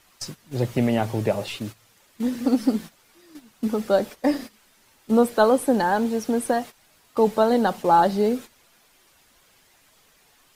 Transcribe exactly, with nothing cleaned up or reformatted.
řekněme nějakou další. No tak, no stalo se nám, že jsme se koupali na pláži